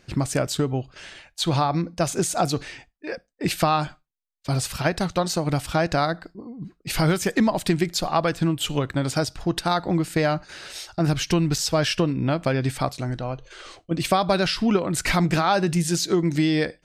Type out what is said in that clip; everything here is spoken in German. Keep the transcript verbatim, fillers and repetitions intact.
ich mache es ja als Hörbuch, zu haben. Das ist also, ich war, war das Freitag, Donnerstag oder Freitag? Ich höre es ja immer auf dem Weg zur Arbeit hin und zurück. Ne? Das heißt pro Tag ungefähr anderthalb Stunden bis zwei Stunden, ne? Weil ja die Fahrt so lange dauert. Und ich war bei der Schule und es kam gerade dieses irgendwie